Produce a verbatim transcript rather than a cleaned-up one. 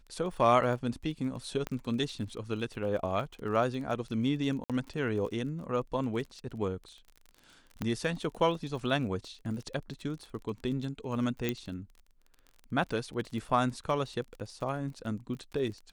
So far I have been speaking of certain conditions of the literary art arising out of the medium or material in or upon which it works, the essential qualities of language and its aptitudes for contingent ornamentation, matters which define scholarship as science and good taste.